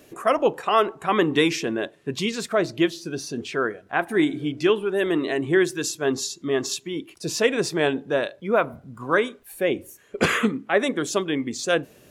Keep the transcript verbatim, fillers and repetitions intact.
Incredible con- commendation that, that Jesus Christ gives to the centurion. After he, he deals with him and, and hears this man, man speak, to say to this man that you have great faith. I think there's something to be said